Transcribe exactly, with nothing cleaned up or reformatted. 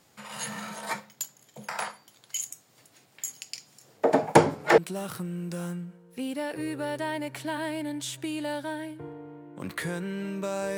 Und lachen dann wieder über deine kleinen Spielereien und können bei